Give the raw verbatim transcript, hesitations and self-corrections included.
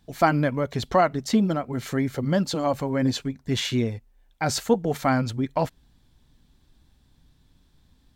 Fan Network is proudly teaming up with Free for Mental Health Awareness Week this year. As football fans, we often